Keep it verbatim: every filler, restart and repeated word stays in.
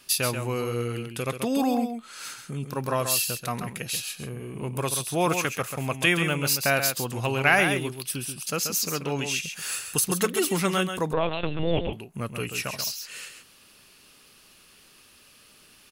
в літературу, він пробрався там якесь образотворче, перформативне мистецтво, в галереї, в цю, це все середовище. Постмодернізм вже навіть пробрався в моду на той час.